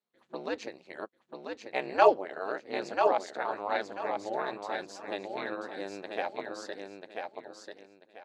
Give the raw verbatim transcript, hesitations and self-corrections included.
religion here, religion, and nowhere is a crosstown rivalry more intense than here in the capital city. In the capital city.